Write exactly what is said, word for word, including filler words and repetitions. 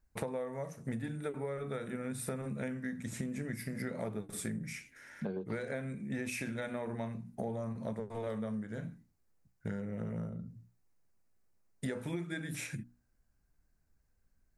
Adalar var. Midilli de bu arada Yunanistan'ın en büyük ikinci mi üçüncü adasıymış. Evet. Ve en yeşil, en orman olan adalardan biri. Ee, yapılır dedik.